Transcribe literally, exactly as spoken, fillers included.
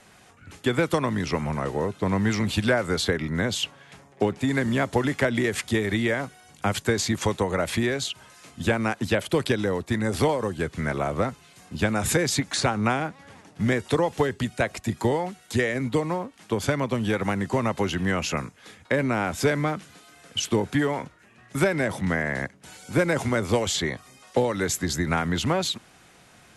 και δεν το νομίζω μόνο εγώ, το νομίζουν χιλιάδες Έλληνες, ότι είναι μια πολύ καλή ευκαιρία αυτές οι φωτογραφίες, για να, γι' αυτό και λέω ότι είναι δώρο για την Ελλάδα, για να θέσει ξανά με τρόπο επιτακτικό και έντονο το θέμα των γερμανικών αποζημιώσεων. Ένα θέμα στο οποίο δεν έχουμε, δεν έχουμε δώσει όλες τις δυνάμεις μας.